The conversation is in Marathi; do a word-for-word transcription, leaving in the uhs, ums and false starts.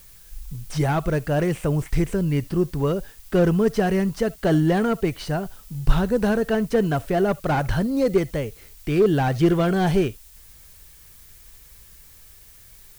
ज्या प्रकारे संस्थेचं नेतृत्व कर्मचाऱ्यांच्या कल्याणापेक्षा भागधारकांच्या नफ्याला प्राधान्य देतंय ते लाजिरवाणं आहे.